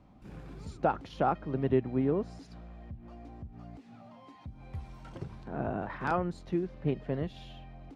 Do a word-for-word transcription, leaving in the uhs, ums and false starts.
Stock Shock Limited Wheels. Uh, Houndstooth paint finish.